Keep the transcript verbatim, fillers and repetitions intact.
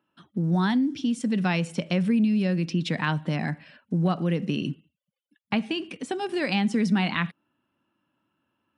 One piece of advice to every new yoga teacher out there, what would it be? I think some of their answers might actually